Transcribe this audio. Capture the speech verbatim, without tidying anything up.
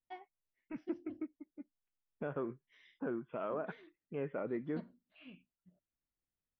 Ừ, ừ sợ á, nghe sợ thiệt chứ.